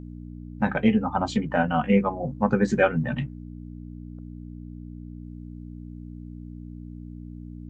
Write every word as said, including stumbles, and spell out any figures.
なんか L の話みたいな映画もまた別であるんだよね。